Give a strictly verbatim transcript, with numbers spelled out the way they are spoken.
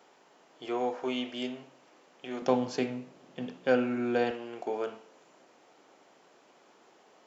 Yeo Hwee Bin, Eu Tong Sen and Elangovan.